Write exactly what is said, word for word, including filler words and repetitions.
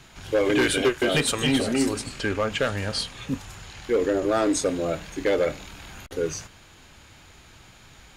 Well, we do, need, do, do, need some music, music to do like Jerry, yes. You're going to land somewhere together. There's